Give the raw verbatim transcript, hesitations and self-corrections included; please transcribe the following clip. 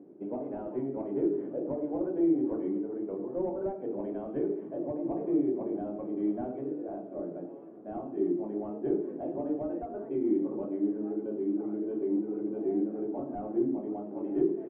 twenty down two, twenty-two, and twenty-one of the two, twenty-two, thirty, go, go over the back, and twenty down two, and twenty, twenty-two, twenty down, twenty-two, now get it, uh, sorry, but down two, twenty-one, two, and twenty-one, and down the two, twenty-one, two, twenty-one, two, twenty-one, two, twenty-one, two, twenty-one, down two, twenty-one, twenty-two.